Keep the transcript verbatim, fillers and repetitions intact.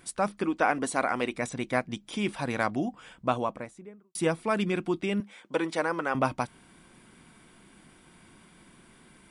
Staf Kedutaan Besar Amerika Serikat di Kiev hari Rabu bahwa Presiden Rusia Vladimir Putin berencana menambah pas